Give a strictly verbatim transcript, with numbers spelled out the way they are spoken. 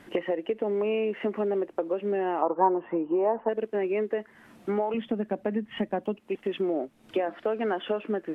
Η καισαρική τομή, σύμφωνα με την Παγκόσμια Οργάνωση Υγείας, θα έπρεπε να γίνεται μόλις το δεκαπέντε τοις εκατό του πληθυσμού. Και αυτό για να σώσουμε τη